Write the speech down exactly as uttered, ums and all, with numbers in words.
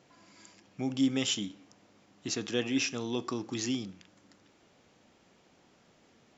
Mugi Meshi is a traditional local cuisine